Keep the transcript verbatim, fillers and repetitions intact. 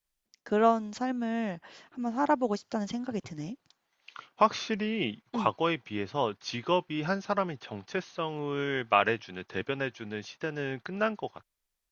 그런 삶을 한번 살아보고 싶다는 생각이 드네. 확실히 응, 과거에 비해서 직업이 한 사람의 정체성을 말해주는, 대변해주는 시대는 끝난 것 같아.